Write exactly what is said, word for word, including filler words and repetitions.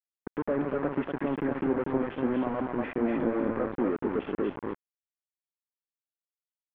Tutaj może takie szczepionki na chwilę obecną jeszcze nie ma, nad tym się pracuje. To też